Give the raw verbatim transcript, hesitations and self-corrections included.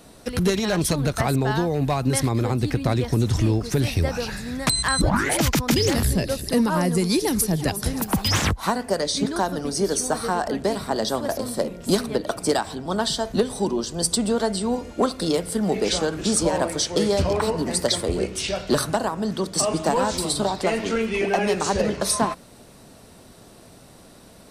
دليل مصدق على الموضوع ومن بعد نسمع من عندك التعليق وندخلوا في الحوار. بالآخر مع دليل مصدق. حركة رشيقة من وزير الصحة البارحة على جوهرة اف ام يقبل اقتراح المنشط للخروج من استوديو راديو والقيام في المباشر بزيارة فجائية لأحد المستشفيات. الخبر عمل دور تسبيطارات في سرعة الغضب وأمام عدم الإفصاح.